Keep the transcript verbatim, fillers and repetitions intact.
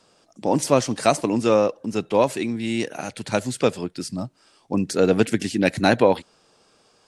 bei uns war es schon krass, weil unser unser Dorf irgendwie äh, total fußballverrückt ist, ne? Und äh, da wird wirklich in der Kneipe auch